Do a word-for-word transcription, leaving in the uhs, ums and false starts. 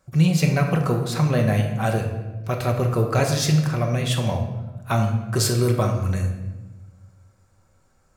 नि जेंनाफोरखौ सामलायनाय आरो बाथ्राफोरखौ गाज्रिसिन खालामनाय समाव आं गोसो लोरबां मोनो।